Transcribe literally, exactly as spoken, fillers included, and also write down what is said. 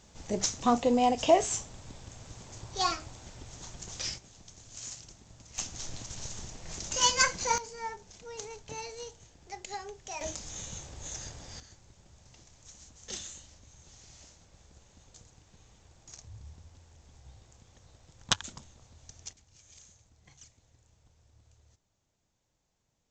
the Pumpkin Man a kiss? Yeah. Take a present with the goodie, the pumpkin.